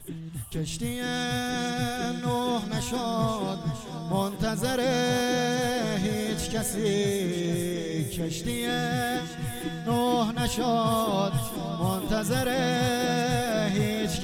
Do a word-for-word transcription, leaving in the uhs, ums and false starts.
کشتی نوح نشد منتظر هیچ کسی، کشتی نوح نشد منتظر هیچ